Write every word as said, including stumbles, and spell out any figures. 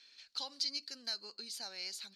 검진이 끝나고 의사회에 상